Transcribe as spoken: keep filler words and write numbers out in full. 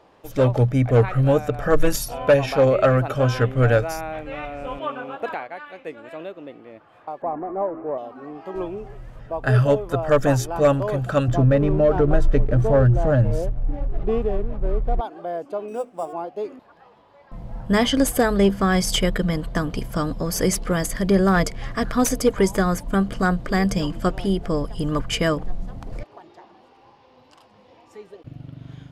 Local people promote the province's special agricultural products. I hope the province plum can come to many more domestic and foreign friends. National Assembly Vice Chairwoman Tang Tifeng also expressed her delight at positive results from plum planting for people in Mộc Châu.